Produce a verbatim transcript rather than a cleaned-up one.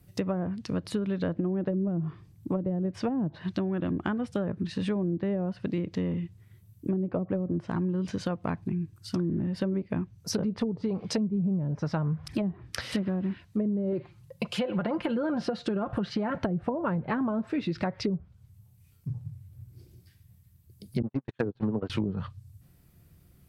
det var, det var tydeligt, at nogle af dem, var, hvor det er lidt svært, nogle af dem andre steder i organisationen, det er også fordi, det, man ikke oplever den samme ledelsesopbakning, som, som vi gør. Så, så de to ting, ting, de hænger altså sammen? Ja, det gør det. Men øh, Kjeld, hvordan kan lederne så støtte op hos jer, der i forvejen er meget fysisk aktiv? Jamen, det kræver simpelthen ressourcer.